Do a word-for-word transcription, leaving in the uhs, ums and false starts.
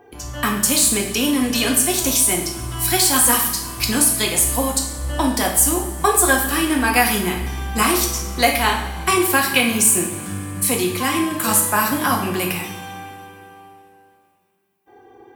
Am Tisch mit denen, die uns wichtig sind. Frischer Saft, knuspriges Brot und dazu unsere feine Margarine. Leicht, lecker, einfach genießen. Für die kleinen, kostbaren Augenblicke.